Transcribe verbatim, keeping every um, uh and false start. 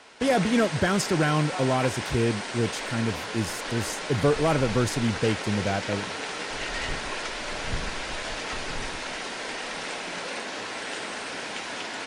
But yeah, but, you know, bounced around a lot as a kid, which kind of is, there's adver- a lot of adversity baked into that. that